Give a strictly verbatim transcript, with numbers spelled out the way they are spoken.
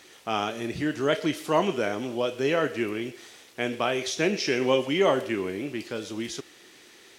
uh, and hear directly from them what they are doing, and by extension, what we are doing, because we